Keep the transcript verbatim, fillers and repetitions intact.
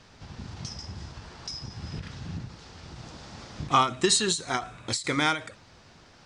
Uh, this is a, a schematic